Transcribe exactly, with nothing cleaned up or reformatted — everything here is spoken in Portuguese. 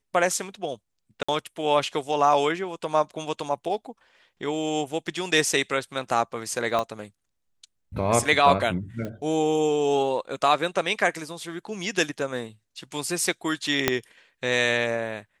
parece ser muito bom. Então, tipo, eu acho que eu vou lá hoje, eu vou tomar, como vou tomar pouco, eu vou pedir um desse aí pra eu experimentar, pra ver se é legal também. Vai ser Top, legal, top. cara. Muito bem. O... Eu tava vendo também, cara, que eles vão servir comida ali também. Tipo, não sei se você curte. é,